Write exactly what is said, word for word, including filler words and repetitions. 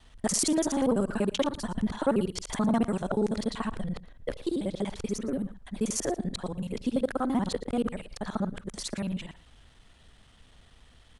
As soon as I awoke, I jumped up and hurried to tell my brother all that had happened, that he had left his room, and his servant told me that he had gone out at daybreak to hunt with a stranger.